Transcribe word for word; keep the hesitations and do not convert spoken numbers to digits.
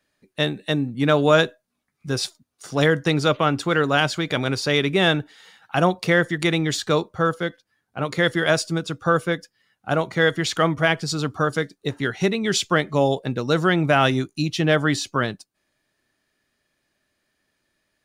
And, and you know what? This flared things up on Twitter last week. I'm going to say it again. I don't care if you're getting your scope perfect. I don't care if your estimates are perfect. I don't care if your scrum practices are perfect. If you're hitting your sprint goal and delivering value each and every sprint,